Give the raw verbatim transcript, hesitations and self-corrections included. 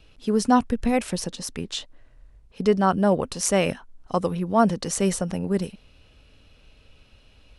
He was not prepared for such a speech. He did not know what to say, although he wanted to say something witty.